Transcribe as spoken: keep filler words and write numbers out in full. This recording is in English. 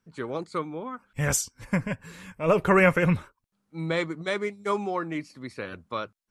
Do you want some more? Yes. I love Korean film. Maybe maybe no more needs to be said, but